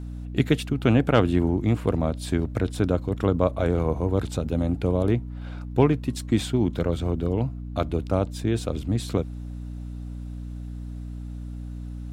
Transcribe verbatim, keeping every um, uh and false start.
I keď túto nepravdivú informáciu predseda Kotleba a jeho hovorca dementovali, politický súd rozhodol a dotácie sa v zmysle